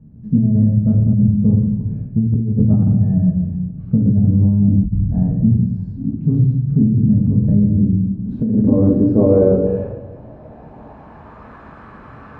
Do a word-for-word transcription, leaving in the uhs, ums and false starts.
snare, that kind of stuff. We deal with that uh, further down the line. Uh, just, just pretty simple, basic, straightforward tutorial.